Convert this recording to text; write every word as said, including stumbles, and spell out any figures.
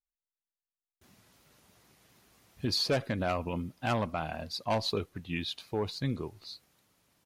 His second album, "Alibis", also produced four singles.